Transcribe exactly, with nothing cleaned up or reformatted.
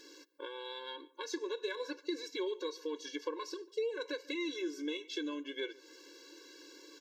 Uh, a segunda delas é porque existem outras fontes de informação que até felizmente não divergem.